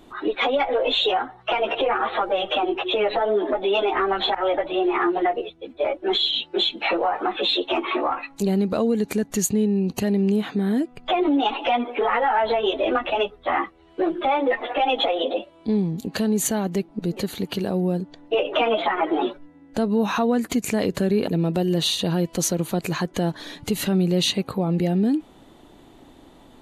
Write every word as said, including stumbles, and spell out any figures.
يتهيأ له اشياء، كان كثير عصبي، كان كثير ظل بده ياني اعمل شغله بده ياني اعملها باستبداد، مش مش بحوار، ما في شيء كان حوار. يعني باول ثلاث سنين كان منيح معك؟ كان منيح، كانت العلاقه جيده، ما كانت ممتازه بس كانت جيده. امم وكان يساعدك بطفلك الاول؟ كان يساعدني. طب وحاولتي تلاقي طريقه لما بلش هاي التصرفات لحتى تفهمي ليش هيك هو عم بيعمل؟